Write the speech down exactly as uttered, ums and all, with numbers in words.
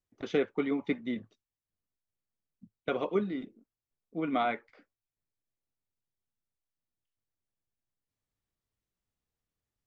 انت شايف كل يوم في جديد. طب هقول لي، قول معاك.